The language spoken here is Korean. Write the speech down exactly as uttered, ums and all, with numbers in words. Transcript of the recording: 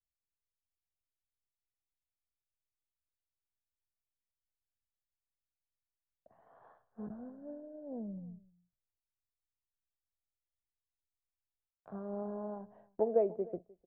아, 아, 뭔가 이제 그